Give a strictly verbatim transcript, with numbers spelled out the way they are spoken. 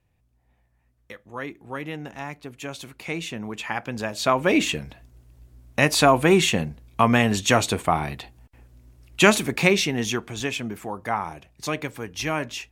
It, right, right in the act of justification, which happens at salvation. At salvation, a man is justified. Justification is your position before God. It's like if a judge